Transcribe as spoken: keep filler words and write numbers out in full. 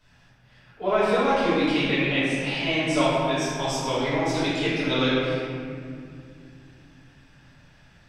Well, I feel like he'll be keeping as hands off as possible. He wants to be kept in the loop.